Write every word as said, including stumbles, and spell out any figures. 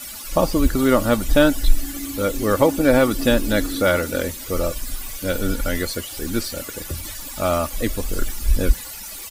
possibly because we don't have a tent, but we're hoping to have a tent next Saturday put up. Uh, I guess I should say this Saturday, uh, April third. If